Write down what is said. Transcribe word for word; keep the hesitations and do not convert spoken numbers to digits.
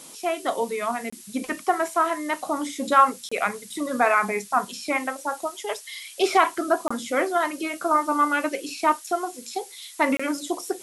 şey de oluyor hani gidip de mesela hani ne konuşacağım ki hani bütün gün beraberiz tam iş yerinde mesela konuşuyoruz iş hakkında konuşuyoruz ve hani geri kalan zamanlarda da iş yaptığımız için hani birbirimizi çok sık